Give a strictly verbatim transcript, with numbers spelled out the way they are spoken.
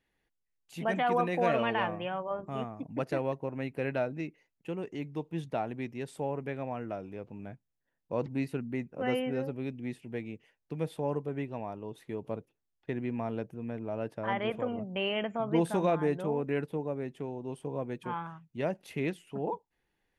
Chicken बचा हुआ कितने का आया कौरमा होगा? डाल दिया होगा हाँ, उसमें। बचा हुआ कौरमा ही करे डाल दी। चलो एक दो पीस डाल भी दिया, सौ रुपए का माल डाल दिया तुमने। और बीस रुपये, दस वही दस तो। रुपए की, बीस रुपए की। तुम्हें सौ रुपए भी कमा लो उसके ऊपर। फिर भी मान लेते तुम्हें लालच आ रहा है दो अरे सौ तुम का। डेढ़ सौ भी दो सौ का कमा लो। बेचो, डेढ़ सौ का बेचो, दो सौ का बेचो। हाँ। यार छः सौ।